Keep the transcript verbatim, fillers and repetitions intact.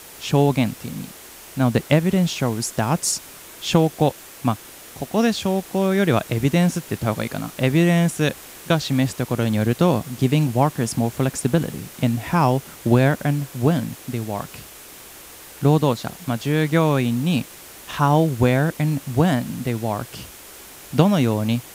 証言っていう意味なので evidence shows that 証拠、まあここで証拠よりはエビデンスって言った方がいいかな。エビデンスが示すところによると giving workers more flexibility in how, where and when they work 労働者、まあ、従業員に how, where and when they work どのように